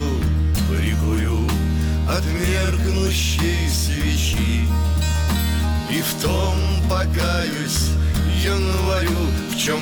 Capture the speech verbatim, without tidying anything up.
рекою от меркнущей свечи. И в том покаюсь январю, в чем